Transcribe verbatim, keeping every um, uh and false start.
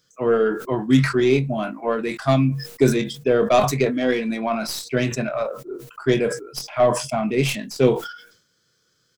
or or recreate one, or they come because they they're about to get married and they want to strengthen, a, create a powerful foundation. So